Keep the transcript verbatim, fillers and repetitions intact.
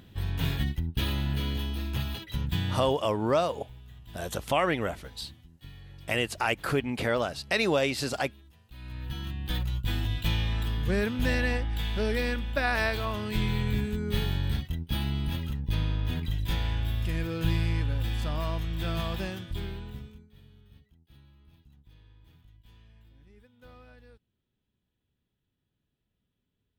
Hoe a row. That's a farming reference. And it's I couldn't care less. Anyway, he says, I... Wait a minute, looking back on you. Can't believe that it's all nothing through. And even though I just...